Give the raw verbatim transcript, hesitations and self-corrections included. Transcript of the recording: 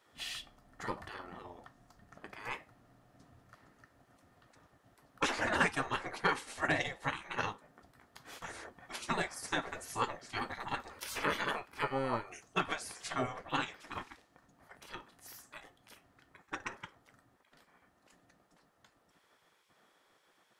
Shh, drop down a little. Okay? I feel like I'm like a frame right now. I feel like seven songs going on. Come on. The best strobe light up. For God's sake.